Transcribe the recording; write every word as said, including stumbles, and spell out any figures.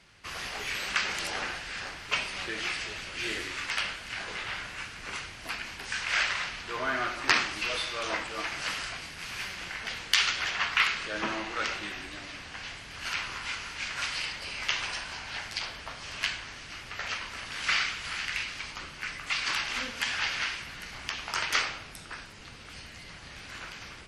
Domani mattina mi passo la ragione che andiamo pure a chiedere.